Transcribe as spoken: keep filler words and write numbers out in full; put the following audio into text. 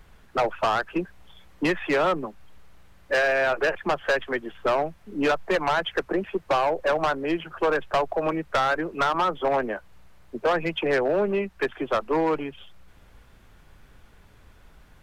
na U F A C. E esse ano é a décima sétima edição e a temática principal é o manejo florestal comunitário na Amazônia. Então a gente reúne pesquisadores,